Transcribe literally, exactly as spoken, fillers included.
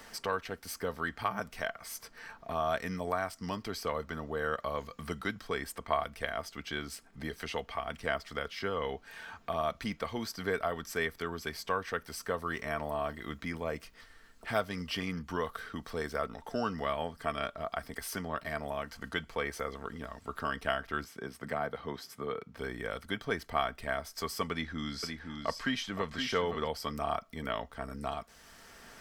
Star Trek Discovery podcast. Uh, in the last month or so, I've been aware of The Good Place, the podcast, which is the official podcast for that show. Uh, Pete, the host of it, I would say if there was a Star Trek Discovery analog, it would be like having Jane Brooke, who plays Admiral Cornwell, kind of, uh, I think, a similar analog to The Good Place as a, you know, recurring characters, is the guy that hosts the the, uh, the Good Place podcast. So somebody who's, somebody who's appreciative of the show, but also not, you know, kind of not